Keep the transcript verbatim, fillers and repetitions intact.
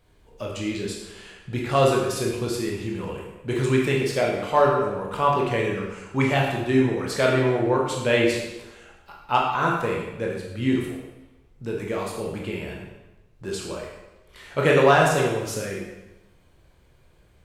of Jesus because of its simplicity and humility. Because we think it's got to be harder or more complicated, or we have to do more. It's got to be more works-based. I, I think that it's beautiful that the gospel began this way. Okay, the last thing I want to say